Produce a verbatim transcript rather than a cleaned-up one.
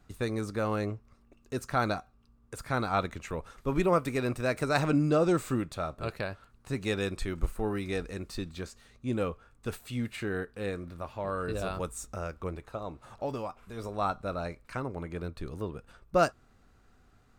thing is going, it's kind of it's kind of out of control. But we don't have to get into that because I have another fruit topic okay. to get into before we get into just, you know, the future and the horrors yeah. of what's uh, going to come. Although uh, there's a lot that I kind of want to get into a little bit. But